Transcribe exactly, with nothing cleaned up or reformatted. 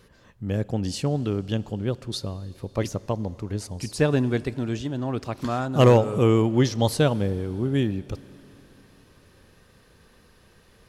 Mais à condition de bien conduire tout ça. Il ne faut pas que ça parte dans tous les sens. Tu te sers des nouvelles technologies maintenant, le Trackman? Alors, euh... Euh, oui, je m'en sers, mais oui, oui.